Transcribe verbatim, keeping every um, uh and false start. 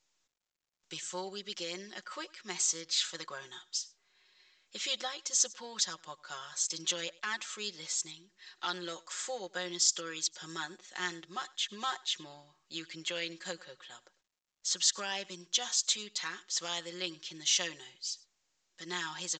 Before we begin, a quick message for the grown-ups. If you'd like to support our podcast, enjoy ad-free listening, unlock four bonus stories per month, and much, much more, you can join Coco Club. Subscribe in just two taps via the link in the show notes. But now, here's a